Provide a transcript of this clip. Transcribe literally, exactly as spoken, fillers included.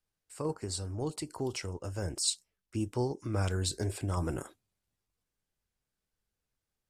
Focus on multicultural events, people, matters and phenomena.